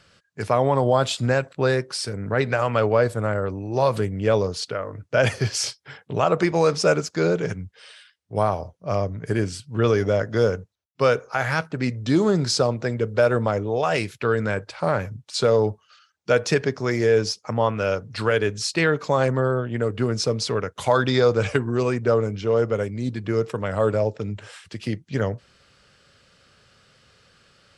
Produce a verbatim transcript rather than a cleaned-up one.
if I want to watch Netflix, and right now my wife and I are loving Yellowstone. That is, a lot of people have said it's good, and wow, um, it is really that good. But I have to be doing something to better my life during that time. So that typically is I'm on the dreaded stair climber, you know, doing some sort of cardio that I really don't enjoy, but I need to do it for my heart health and to keep, you know,